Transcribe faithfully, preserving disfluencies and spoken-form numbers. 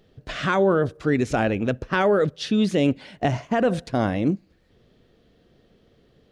the power of pre-deciding, the power of choosing ahead of time